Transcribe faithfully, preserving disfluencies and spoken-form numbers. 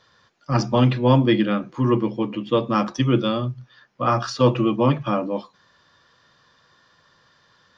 از بانک وام بگیرن، پول رو به خودروساز نقدی بدن و اقساط رو به بانک پرداخت کنن.